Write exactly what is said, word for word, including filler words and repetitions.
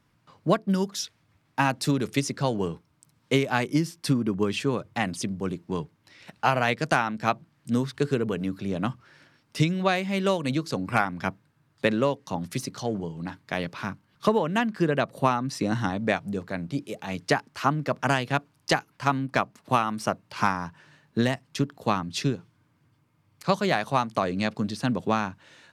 What nukes are to the physical worldเอ ไอ is to the virtual and symbolic world อะไรก็ตามครับ nukes ก็คือระเบิดนิวเคลียร์เนาะทิ้งไว้ให้โลกในยุคสงครามครับเป็นโลกของ physical world นะกายภาพเขาบอกนั่นคือระดับความเสียหายแบบเดียวกันที่ เอ ไอ จะทำกับอะไรครับจะทำกับความศรัทธาและชุดความเชื่อเขาขยายความต่ออย่างนี้ครับคุณทิสันบอกว่า